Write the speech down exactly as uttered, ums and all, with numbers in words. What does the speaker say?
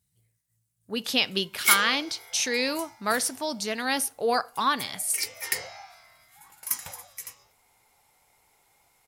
We can't be kind, true, merciful, generous, or honest.